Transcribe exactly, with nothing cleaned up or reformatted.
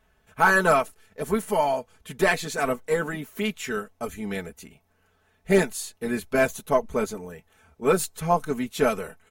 high enough if we fall to dash us out of every feature of humanity. Hence, it is best to talk pleasantly. Let's talk of each other.